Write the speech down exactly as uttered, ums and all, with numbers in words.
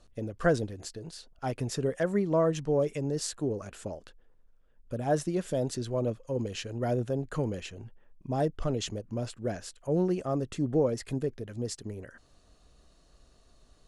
In the present instance, I consider every large boy in this school at fault. But as the offense is one of omission rather than commission, my punishment must rest only on the two boys convicted of misdemeanor.